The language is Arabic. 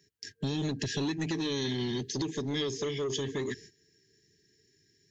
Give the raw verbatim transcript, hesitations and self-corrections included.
اه ما انت خلتني كده تدور في دماغي الصراحة ومش عارف اجي.